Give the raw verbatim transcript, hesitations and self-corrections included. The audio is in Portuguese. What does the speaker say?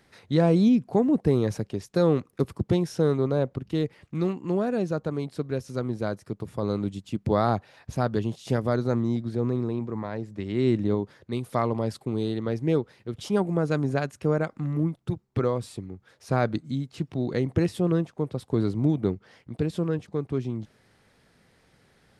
E aí, como tem essa questão, eu fico pensando, né? Porque não, não era exatamente sobre essas amizades que eu tô falando, de tipo, ah, sabe, a gente tinha vários amigos, eu nem lembro mais dele, eu nem falo mais com ele, mas, meu, eu tinha algumas amizades que eu era muito próximo, sabe? E, tipo, é impressionante quanto as coisas mudam, impressionante quanto hoje em